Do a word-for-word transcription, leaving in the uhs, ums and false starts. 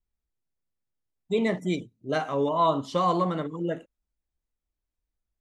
في نتيجه، لا هو اه ان شاء الله، ما انا بقول لك.